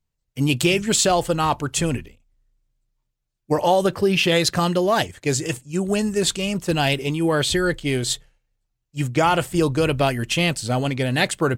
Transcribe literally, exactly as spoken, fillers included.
and you gave yourself an opportunity where all the cliches come to life. Because if you win this game tonight and you are Syracuse, you've got to feel good about your chances. I want to get an expert